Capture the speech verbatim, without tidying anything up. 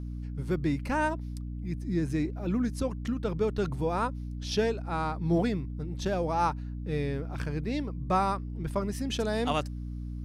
ובעיקר זה עלול ליצור תלות הרבה יותר גבוהה של המורים, אנשי ההוראה החרדים, במפרנסים שלהם. אבל